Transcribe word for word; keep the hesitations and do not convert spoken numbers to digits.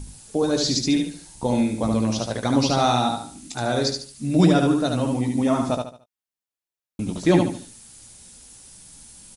puede existir con, cuando nos acercamos a, a edades muy adultas, ¿no? muy, muy avanzadas de inducción.